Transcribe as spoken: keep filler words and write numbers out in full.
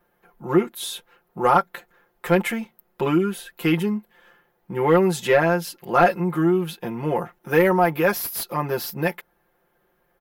roots, rock, country, blues, Cajun, New Orleans jazz, Latin grooves, and more. They are my guests on this next